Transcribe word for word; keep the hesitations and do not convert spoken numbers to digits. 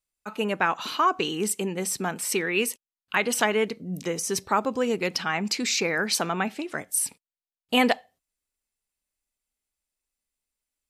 talking about hobbies in this month's series, I decided this is probably a good time to share some of my favorites. And